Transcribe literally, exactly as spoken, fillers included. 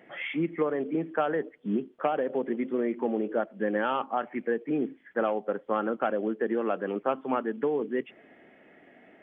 și Florentin Scaleschi, care, potrivit unui comunicat D N A, ar fi pretins de la o persoană care ulterior l-a denunțat suma de douăzeci